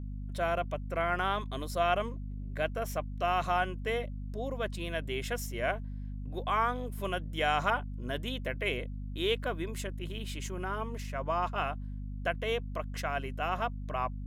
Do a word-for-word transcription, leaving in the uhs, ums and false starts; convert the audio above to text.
समाचारपत्राणाम् अनुसारं गतसप्ताहान्ते पूर्वचीनदेशस्य गुआङ्गफुनद्याः नदीतटे एकविंशतिः शिशूनां शवाः तटे प्रक्षालिताः प्राप्ताः।